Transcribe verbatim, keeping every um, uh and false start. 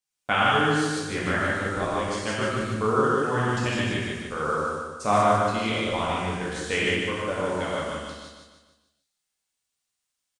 Founders of the American Republics never conferred or intended to confer sovereignty upon either their state or federal government.